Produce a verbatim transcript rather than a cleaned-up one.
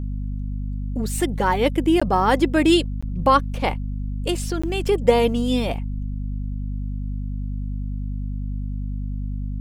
उस गायक दी अबाज बड़ी बक्ख ऐ। एह् सुनने च दयनीय ऐ।